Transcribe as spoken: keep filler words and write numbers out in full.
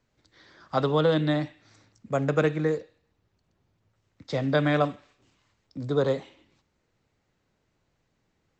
അതുപോലെ തന്നെ ബണ്ടപ്പരക്കിൽ ചെണ്ടമേളം ഇതുവരെ